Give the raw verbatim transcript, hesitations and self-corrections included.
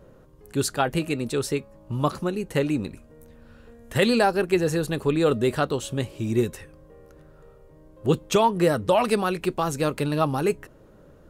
कि उस काठी के नीचे उसे एक मखमली थैली मिली। थैली लाकर के जैसे उसने खोली और देखा तो उसमें हीरे थे। वो चौंक गया, दौड़ के मालिक के पास गया और कहने लगा, मालिक